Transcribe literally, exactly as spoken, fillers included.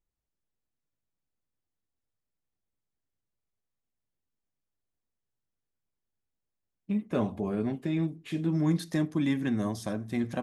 Então, pô, eu não tenho tido muito tempo livre, não, sabe? Tenho